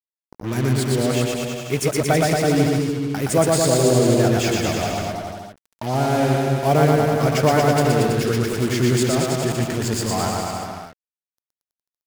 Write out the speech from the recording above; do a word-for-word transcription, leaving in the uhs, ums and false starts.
lemon squash. It's, it's basically, it's like solo without sugar. I, I don't, I try not to drink full sugar stuff just because it's like,